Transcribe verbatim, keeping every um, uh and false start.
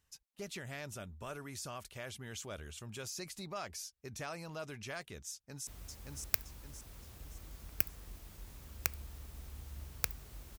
Get your hands on buttery soft cashmere sweaters from just sixty bucks, Italian leather jackets, and... and, and